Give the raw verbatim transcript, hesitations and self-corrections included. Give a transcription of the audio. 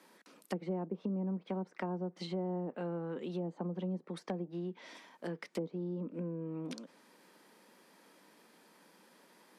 Takže já bych jim jenom chtěla vzkázat, že je samozřejmě spousta lidí, kteří